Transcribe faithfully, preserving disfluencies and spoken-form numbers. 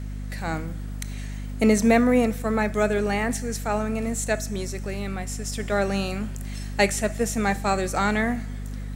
come. In his memory and for my brother Lance, who is following in his steps musically, and my sister Darlene, I accept this in my Father's honor,